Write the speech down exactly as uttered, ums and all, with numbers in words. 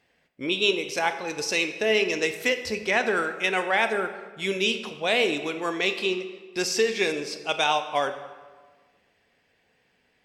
mean exactly the same thing, and they fit together in a rather unique way when we're making decisions about our